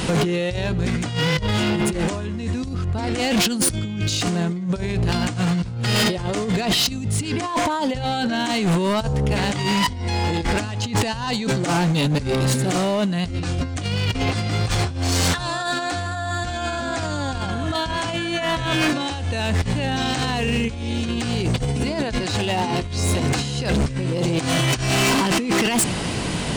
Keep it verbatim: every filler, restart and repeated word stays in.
богемы, где вольный дух повержен скучным бытом. Я угощу тебя паленой водкой и прочитаю пламенный сонет. Моя Матахари, где ты шляешься, черт побери, а ты красивая.